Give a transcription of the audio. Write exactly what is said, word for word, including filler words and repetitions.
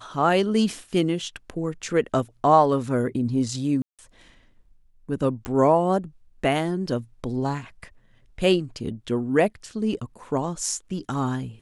highly finished portrait of Oliver in his youth, with a broad band of black painted directly across the eye.